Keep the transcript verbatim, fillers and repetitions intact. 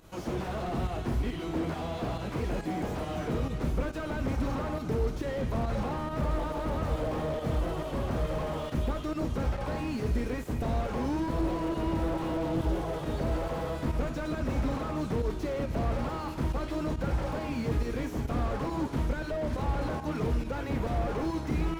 ప్రజల నిధులను దోచే పదును కత్తై ఎదిరిస్తాడు ప్రజల నిధులను దోచే పదును కత్తై ఎదిరిస్తాడు ప్రలోభాలకు లొంగని వాడు